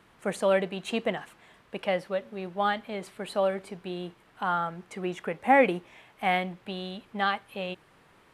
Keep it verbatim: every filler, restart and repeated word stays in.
for solar to be cheap enough, because what we want is for solar to be um, to reach grid parity and be not a